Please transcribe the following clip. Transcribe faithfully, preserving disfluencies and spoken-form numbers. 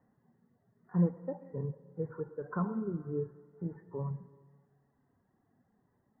An exception is with the commonly used teaspoon.